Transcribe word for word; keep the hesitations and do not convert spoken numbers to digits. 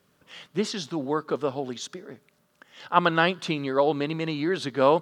This is the work of the Holy Spirit. I'm a nineteen-year-old many, many years ago.